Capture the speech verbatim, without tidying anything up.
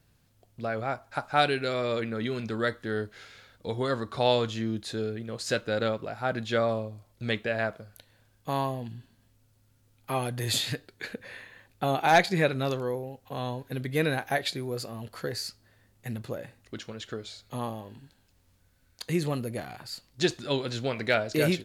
Like, how how did uh you know you and director or whoever called you to you know set that up? Like, how did y'all make that happen? Um, I auditioned. uh, I actually had another role. Um, in the beginning, I actually was um Chris in the play. Which one is Chris? Um, he's one of the guys. Just oh, just one of the guys. Got yeah, he, you.